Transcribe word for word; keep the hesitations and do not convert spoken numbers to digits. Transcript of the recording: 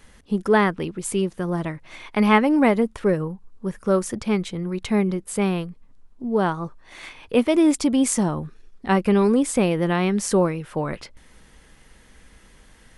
He gladly received the letter, and having read it through, with close attention returned it, saying, "Well, if it is to be so, I can only say that I am sorry for it."